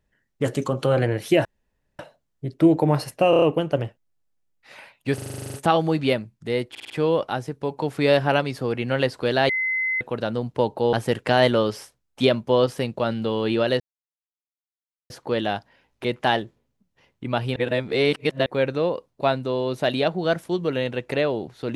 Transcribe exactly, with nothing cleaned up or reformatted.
Ya estoy con toda la energía. ¿Y tú cómo has estado? Cuéntame. Yo he estado muy bien. De hecho, hace poco fui a dejar a mi sobrino a la escuela y recordando un poco acerca de los tiempos en cuando iba a la escuela. ¿Qué tal? Imagínate, eh, que de acuerdo cuando salía a jugar fútbol en el recreo,